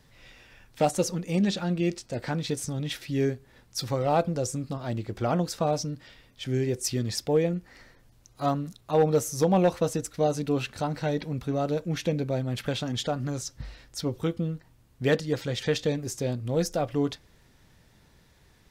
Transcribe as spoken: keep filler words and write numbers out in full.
Was das Unendlich angeht, da kann ich jetzt noch nicht viel zu verraten. Da sind noch einige Planungsphasen. Ich will jetzt hier nicht spoilern. Ähm, aber um das Sommerloch, was jetzt quasi durch Krankheit und private Umstände bei meinen Sprechern entstanden ist, zu überbrücken, werdet ihr vielleicht feststellen, ist der neueste Upload